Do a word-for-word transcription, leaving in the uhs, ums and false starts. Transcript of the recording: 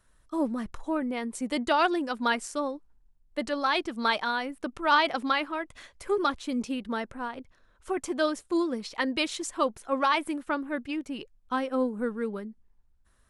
Oh, my poor Nancy, the darling of my soul, the delight of my eyes, the pride of my heart, too much indeed my pride, for to those foolish, ambitious hopes arising from her beauty I owe her ruin.